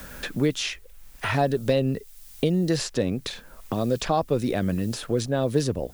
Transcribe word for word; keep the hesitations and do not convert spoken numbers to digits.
which had been indistinct on the top of the eminence, was now visible.